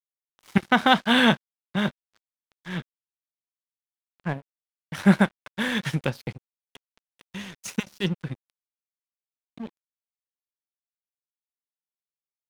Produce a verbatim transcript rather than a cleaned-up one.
はい。確かに。精神とい